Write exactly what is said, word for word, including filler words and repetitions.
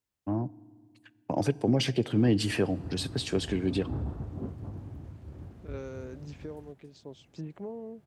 Hein. En fait, pour moi, chaque être humain est différent. Je sais pas si tu vois ce que je veux dire? Heu, différent dans quel sens? Physiquement?